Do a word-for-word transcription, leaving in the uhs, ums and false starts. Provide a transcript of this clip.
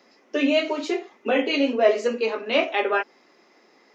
तो ये कुछ मल्टीलिंगुअलिज्म के हमने एडवांटेज